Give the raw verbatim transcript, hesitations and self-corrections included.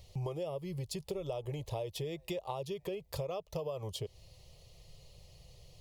મને આવી વિચિત્ર લાગણી થાય છે કે આજે કંઈક ખરાબ થવાનું છે.